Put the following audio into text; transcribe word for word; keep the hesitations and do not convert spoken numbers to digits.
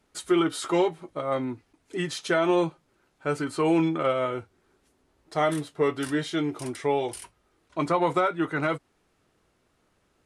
It's Philips scope. Um, each channel has its own uh, times per division control. On top of that, you can have